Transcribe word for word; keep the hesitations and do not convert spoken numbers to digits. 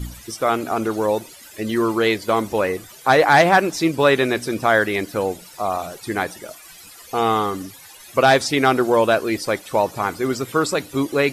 He's gone Underworld, and you were raised on Blade. I, I hadn't seen Blade in its entirety until uh, two nights ago. Um, but I've seen Underworld at least like twelve times. It was the first like bootleg